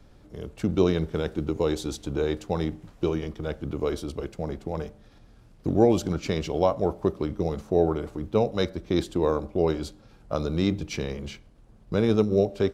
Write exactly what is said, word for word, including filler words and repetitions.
You know, two billion connected devices today, twenty billion connected devices by twenty twenty. The world is going to change a lot more quickly going forward, and if we don't make the case to our employees on the need to change, many of them won't take